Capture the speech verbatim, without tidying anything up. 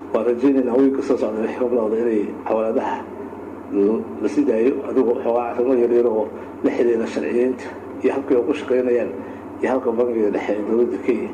waan rajaynayna haweenka soo socda waxay bilowda inay xawaaladaha la sidaayo adigoo xoogaa arrimo yaryar oo la xiriira sharciyeynta iyo habkay ugu shaqaynayaan iyo halka bangiga dhexe ee dowladda Kenya